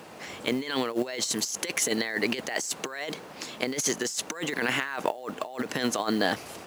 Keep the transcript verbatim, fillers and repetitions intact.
And then I'm going to wedge some sticks in there to get that spread. And this is the spread you're going to have. All, all depends on the